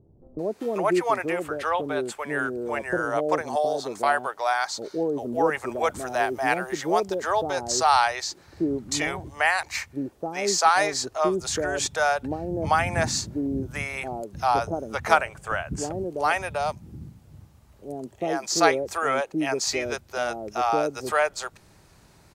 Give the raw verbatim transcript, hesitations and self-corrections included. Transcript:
And what you want, and what you want to do for drill bits when you're when you're uh, putting holes in fiberglass, or, or even wood for that matter, is you want the drill bit size to match the size of the screw stud minus the uh, the cutting threads. Line it up and sight through it and see that the uh, the threads are